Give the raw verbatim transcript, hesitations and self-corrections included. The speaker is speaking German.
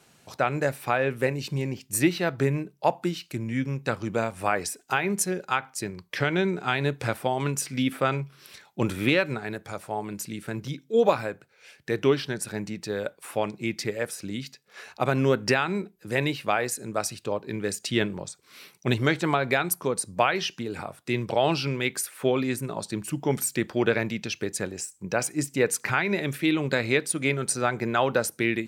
Auch dann der Fall, wenn ich mir nicht sicher bin, ob ich genügend darüber weiß. Einzelaktien können eine Performance liefern und werden eine Performance liefern, die oberhalb der Durchschnittsrendite von E T Fs liegt, aber nur dann, wenn ich weiß, in was ich dort investieren muss. Und ich möchte mal ganz kurz beispielhaft den Branchenmix vorlesen aus dem Zukunftsdepot der Renditespezialisten. Das ist jetzt keine Empfehlung, daherzugehen und zu sagen, genau das bilde